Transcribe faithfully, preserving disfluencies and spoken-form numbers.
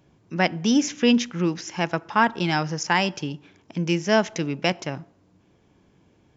But these fringe groups have a part in our society and deserve to be better.